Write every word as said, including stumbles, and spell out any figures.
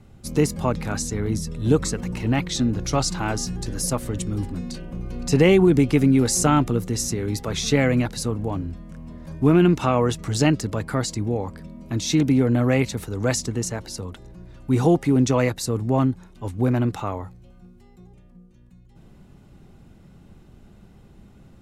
This podcast series looks at the connection the Trust has to the suffrage movement. Today we'll be giving you a sample of this series by sharing episode one. Women in Power is presented by Kirsty Wark, and she'll be your narrator for the rest of this episode. We hope you enjoy episode one of Women in Power.